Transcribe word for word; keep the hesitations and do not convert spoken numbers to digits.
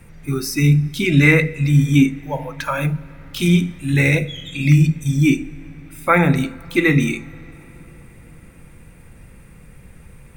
you will say Kile liye one more time. Kile liye. Finally, Kile liye.